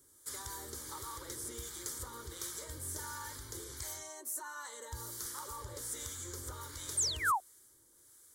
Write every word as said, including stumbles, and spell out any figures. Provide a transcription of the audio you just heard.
I'll always see you from the inside, the inside out. I'll always see you from the inside.